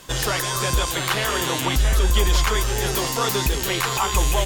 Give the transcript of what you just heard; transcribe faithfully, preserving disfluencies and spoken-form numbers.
Track stand up and carry the weight, so get it straight, there's no further debate. I can roll